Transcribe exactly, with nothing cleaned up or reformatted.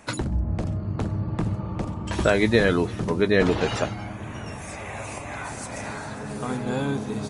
Aquí tiene luz. ¿Por qué tiene luz esta? I know this.